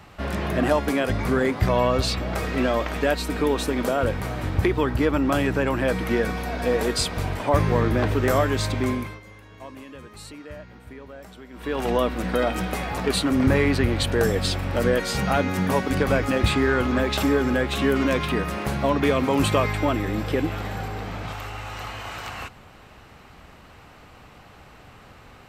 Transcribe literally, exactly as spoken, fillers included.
and helping out a great cause. You know, that's the coolest thing about it. People are giving money that they don't have to give. It's heartwarming, man, for the artists to be on the end of it and see that and feel that, because we can feel the love from the crowd. It's an amazing experience. I mean, it's, I'm hoping to come back next year and the next year and the next year and the next year. I want to be on Bone Stock twenty. Are you kidding?